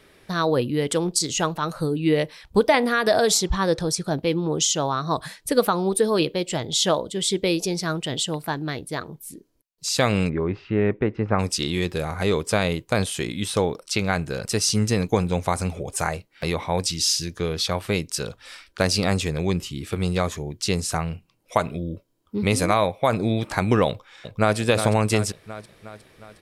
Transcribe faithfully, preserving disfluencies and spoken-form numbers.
他违约终止双方合约，不但他的 百分之二十 的头期款被没收啊，这个房屋最后也被转售，就是被建商转售贩卖这样子。像有一些被建商解约的啊，还有在淡水预售建案的在新建的过程中发生火灾，还有好几十个消费者担心安全的问题，分别要求建商换屋，没想到换屋谈不拢，那就在双方坚持